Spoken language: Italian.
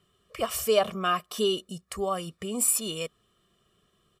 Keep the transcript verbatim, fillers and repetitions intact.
Più afferma che i tuoi pensieri